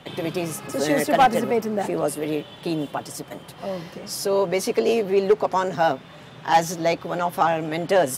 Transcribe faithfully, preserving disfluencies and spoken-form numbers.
activities. So she used to participate in that? She was very keen participant. Okay. So basically we look upon her as like one of our mentors.